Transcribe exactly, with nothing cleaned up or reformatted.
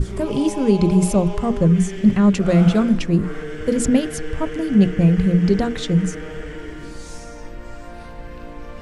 So easily did he solve problems in algebra and geometry that his mates promptly nicknamed him Deductions.